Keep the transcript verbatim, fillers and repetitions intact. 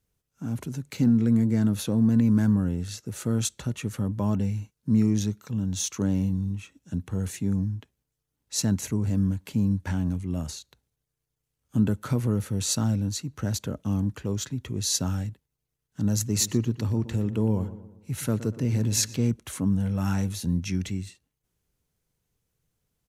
After the kindling again of so many memories, the first touch of her body, musical and strange and perfumed, sent through him a keen pang of lust. Under cover of her silence, he pressed her arm closely to his side, and as they stood at the hotel door, he felt that they had escaped from their lives and duties.